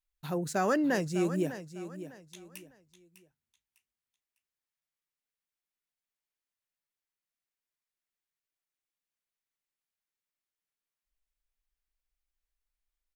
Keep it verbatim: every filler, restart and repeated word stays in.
Hausawan Najeriya.